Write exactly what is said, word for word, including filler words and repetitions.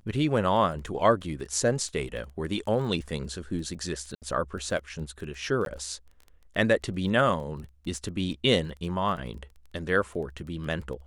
But he went on to argue that sense data were the only things of whose existence our perceptions could assure us, and that to be known is to be in a mind, and therefore to be mental.